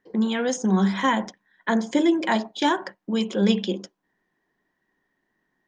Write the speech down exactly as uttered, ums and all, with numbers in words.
near a small head and filling a jug with liquid.